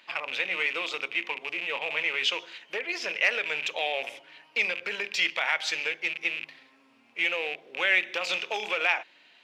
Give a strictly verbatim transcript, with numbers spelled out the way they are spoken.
Harams anyway, those are the people within your home anyway. So there is an element of inability perhaps in the, in, in you know, where it doesn't overlap.